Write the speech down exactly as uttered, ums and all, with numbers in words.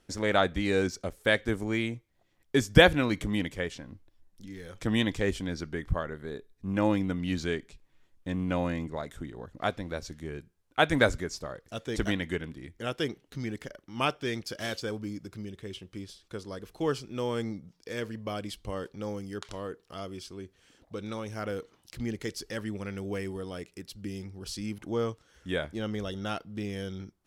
translate ideas effectively, it's definitely communication. Yeah. Communication is a big part of it. Knowing the music and knowing like who you're working with. I think that's a good I think that's a good start I think, to being I, a good M D. And I think communicate. My thing to add to that would be the communication piece. Because, like, of course, knowing everybody's part, knowing your part, obviously, but knowing how to communicate to everyone in a way where, like, it's being received well. Yeah. You know what I mean? Like, not being